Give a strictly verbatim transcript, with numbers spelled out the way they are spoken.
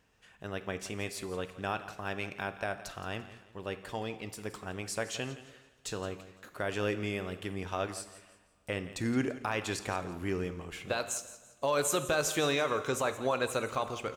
And like my teammates who were like not climbing at that time were like going into the climbing section to like congratulate me and like give me hugs. And dude, I just got really emotional. That's, oh, it's the best feeling ever. Cause like one, it's an accomplishment